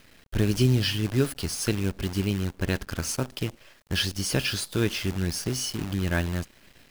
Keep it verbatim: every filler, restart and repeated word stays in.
Проведение жеребьевки с целью определения порядка рассадки на шестьдесят шестой очередной сессии Генеральной Ассамблеи.